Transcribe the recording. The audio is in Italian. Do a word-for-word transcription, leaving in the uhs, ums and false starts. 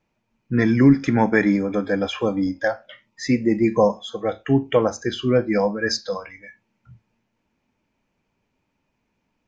Nell'ultimo periodo della sua vita si dedicò soprattutto alla stesura di opere storiche.